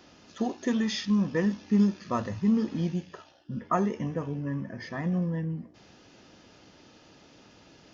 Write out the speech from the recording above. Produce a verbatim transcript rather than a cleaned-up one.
aristotelischen Weltbild war der Himmel ewig und alle Änderungen, Erscheinungen